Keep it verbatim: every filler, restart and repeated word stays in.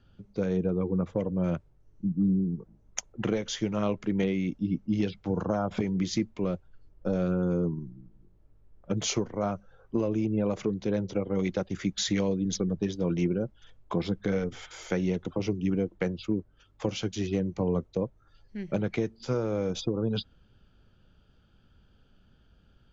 era d'alguna forma reaccionar al primer i, i, i esborrar, fer invisible, eh, ensorrar la línia, la frontera entre realitat i ficció dins del mateix del llibre, cosa que feia que fos un llibre, penso, força exigent pel lector. Mm. En aquest, eh, segurament...